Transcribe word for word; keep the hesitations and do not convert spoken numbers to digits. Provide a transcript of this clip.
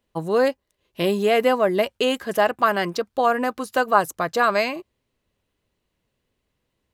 आवय, हें येदें व्हडलें एक हजार पानांचें पोरणें पुस्तक वाचपाचें हावें?